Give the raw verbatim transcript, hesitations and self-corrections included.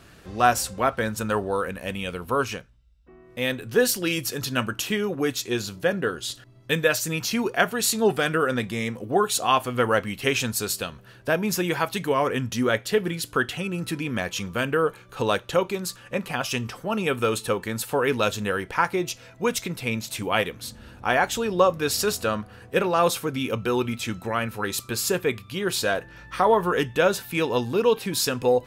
less weapons than there were in any other version. And this leads into number two, which is vendors. In Destiny two, every single vendor in the game works off of a reputation system. That means that you have to go out and do activities pertaining to the matching vendor, collect tokens, and cash in twenty of those tokens for a legendary package, which contains two items. I actually love this system. It allows for the ability to grind for a specific gear set, however it does feel a little too simple